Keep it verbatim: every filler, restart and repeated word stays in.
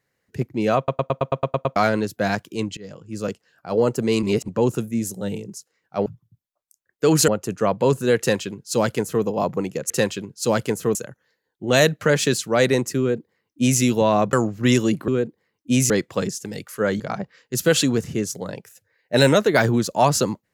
pick me up, guy on his back in jail. He's like, I want to maintain both of these lanes. I want those are want to draw both of their attention so I can throw the lob when he gets attention. So I can throw there. Led Precious right into it. Easy lob. They're really good. Easy, great plays to make for a guy, especially with his length. And another guy who was awesome